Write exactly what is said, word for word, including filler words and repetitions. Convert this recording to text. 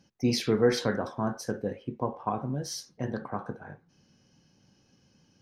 These rivers are the haunts of the hippopotamus and the crocodile.